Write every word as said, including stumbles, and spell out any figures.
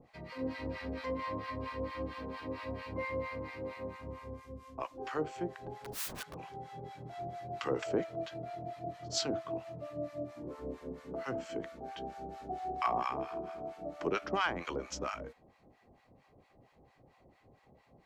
A perfect, perfect circle. Perfect. Ah, put a triangle inside.